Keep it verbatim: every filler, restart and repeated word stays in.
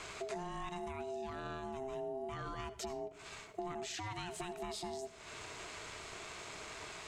I'm sure they think this is